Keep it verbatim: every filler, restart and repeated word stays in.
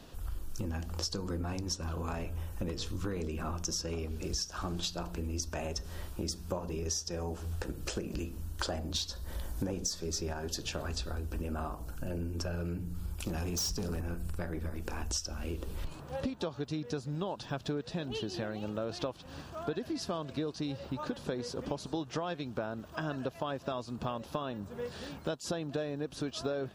you know, still remains that way, and it's really hard to see him. He's hunched up in his bed, his body is still completely clenched, needs physio to try to open him up, and um, you know, he's still in a very, very bad state. Pete Doherty does not have to attend his hearing in Lowestoft, but if he's found guilty, he could face a possible driving ban and a five thousand pound fine. That same day in Ipswich, though,